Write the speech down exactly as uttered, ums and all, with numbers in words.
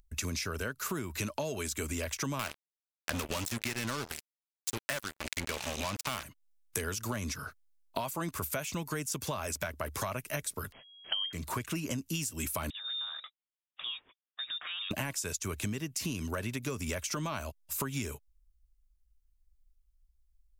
to ensure their crew can always go the extra mile. And the ones who get in early so everyone can go home on time. There's Grainger, offering professional-grade supplies backed by product experts who can quickly and easily find access to a committed team ready to go the extra mile for you.